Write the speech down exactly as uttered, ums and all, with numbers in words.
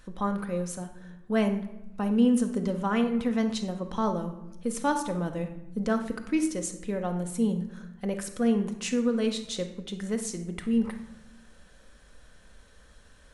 for Pancreusa, when, by means of the divine intervention of Apollo, his foster mother, the Delphic priestess, appeared on the scene and explained the true relationship which existed between